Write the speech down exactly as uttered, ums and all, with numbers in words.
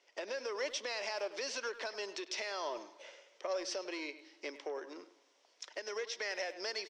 And then the rich man had a visitor come into town, probably somebody important. And the rich man had many